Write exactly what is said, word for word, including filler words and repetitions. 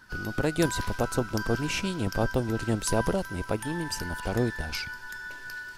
Мы пройдемся по подсобному помещению, потом вернемся обратно и поднимемся на второй этаж.